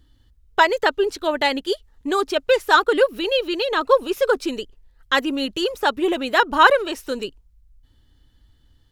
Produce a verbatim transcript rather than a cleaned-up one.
పని తప్పించుకోవటానికి నువ్వు చెప్పే సాకులు విని విని నాకు విసుగొచ్చింది, అది మీ టీం సభ్యుల మీద భారం వేస్తుంది.